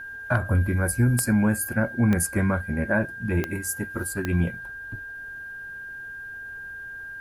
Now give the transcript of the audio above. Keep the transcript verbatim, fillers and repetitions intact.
A continuación se muestra un esquema general de este procedimiento.